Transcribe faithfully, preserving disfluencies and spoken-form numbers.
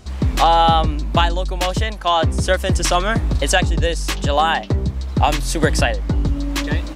Um, by Locomotion called Surf Into Summer. It's actually this July. I'm super excited.